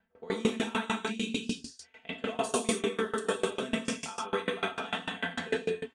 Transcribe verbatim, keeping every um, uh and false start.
or even I U Ds, and could also be referred to as the clinics operated by Planned Parenthood.